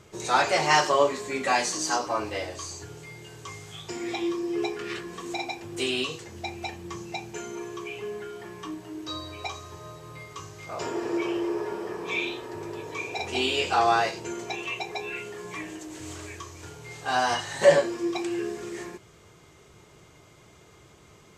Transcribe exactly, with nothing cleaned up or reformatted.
So I can have all of you guys' help on this. D. Oh. P. Alright. Uh.